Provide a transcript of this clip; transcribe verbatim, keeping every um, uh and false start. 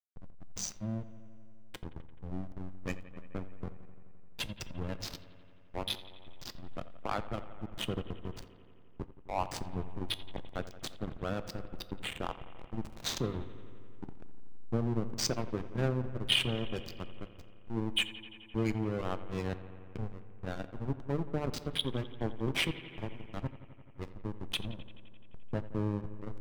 So, when we celebrate now, I'm sure that's a huge radio out there. And we've got a special event called Worship on the Mountain with the That